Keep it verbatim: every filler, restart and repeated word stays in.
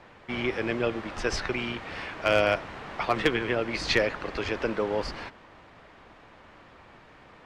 Neměl by být seschlý, hlavně by měl být z Čech, protože ten dovoz